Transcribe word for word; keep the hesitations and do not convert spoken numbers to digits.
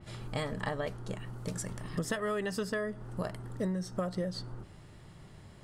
And I like, yeah, things like that. Was that really necessary? What? In this podcast?